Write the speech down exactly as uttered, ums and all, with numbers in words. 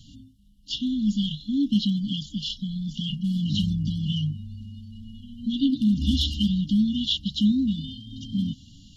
چه نظرها به جان از اشواز دربار جان دارم، من این آتش فریدارش به جانم.